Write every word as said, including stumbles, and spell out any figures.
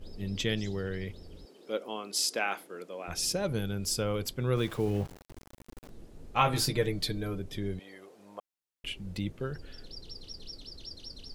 in January, but on staff for the last seven. And so it's been really cool, obviously getting to know the two of you much deeper.